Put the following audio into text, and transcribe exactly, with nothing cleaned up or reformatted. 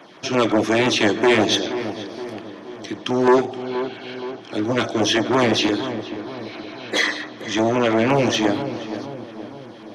una conferencia de prensa que tuvo algunas consecuencias, llegó a una renuncia